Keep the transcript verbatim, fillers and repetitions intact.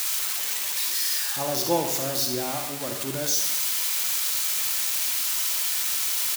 A les golfes hi ha obertures